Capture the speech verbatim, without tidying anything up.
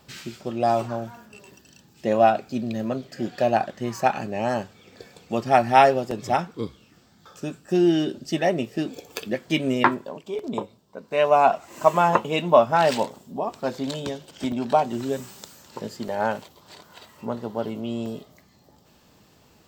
คือคนลาวเฮาแต่ว่ากินให้มันถือกะละเทศะนะบ่ท้าทายว่าซั่นซะคือคือสิได้นี่คืออยากกินนี่เอากินนี่แต่ว่าเขามาเห็นบ่ให้บ่บ่ก็สิมีหยังกินอยู่บ้านอยู่เฮือนจังซี่นะมันก็บ่ได้มี